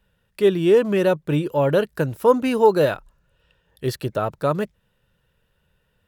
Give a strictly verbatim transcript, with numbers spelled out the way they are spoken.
के लिए मेरा प्री ऑर्डर कन्फ़र्म भी हो गया। इस किताब का मैं